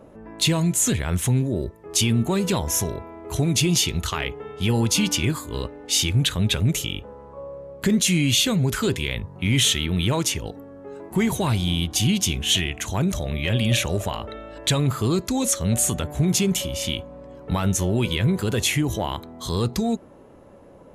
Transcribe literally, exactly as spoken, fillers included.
将自然风物、景观要素、空间形态有机结合，形成整体。根据项目特点与使用要求，规划以集景式传统园林手法，整合多层次的空间体系，满足严格的区划和多